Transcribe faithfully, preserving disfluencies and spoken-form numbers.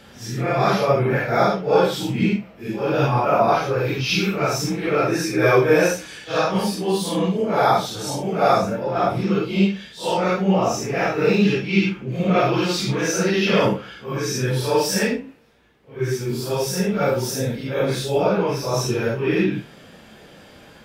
Cima é mais para o mercado, pode subir, ele pode levar para baixo, para aquele tiro para cima, quebrar desse grau. O U B S já estão se posicionando comprados, já são comprados, né? Pode estar vindo aqui só para acumular. Se é a trend aqui, o comprador já segura essa região. Vamos ver se ele buscar o cem, vamos ver se ele buscar o cem, cai o cem aqui, cai o score, vamos ver se vai acelerar por ele.